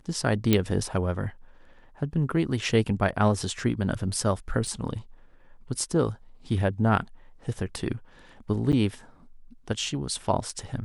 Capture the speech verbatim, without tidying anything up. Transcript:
This idea of his, however, had been greatly shaken by Alice's treatment of himself personally, but still he had not, hitherto, believed that she was false to him.